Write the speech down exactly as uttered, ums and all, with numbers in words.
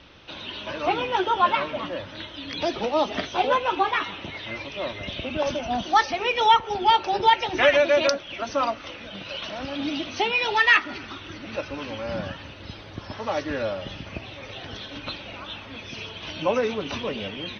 前面正走我那边。还空啊！前面正我那。不要动啊！我身份证我工我工作证啥的不行。那算了。身份证我拿。你这手不动哎，好大劲儿啊！脑袋有问题吧你？